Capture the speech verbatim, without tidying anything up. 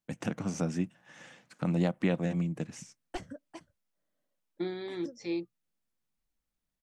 meter cosas así, es cuando ya pierde mi interés. Mm, sí.